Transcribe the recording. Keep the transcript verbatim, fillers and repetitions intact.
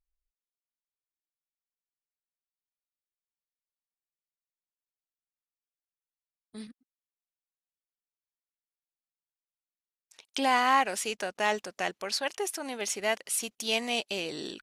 Ujú. Claro, sí, total, total. Por suerte, esta universidad sí tiene el